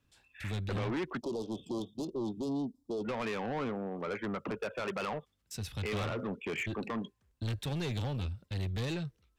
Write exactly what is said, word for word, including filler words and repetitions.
Tout va bien. Ah bah oui, écoutez, là je suis au Zénith d'Orléans et on, voilà, je vais m'apprêter à faire les balances. Ça se prépare. Et voilà, donc je suis content. La tournée est grande, elle est belle.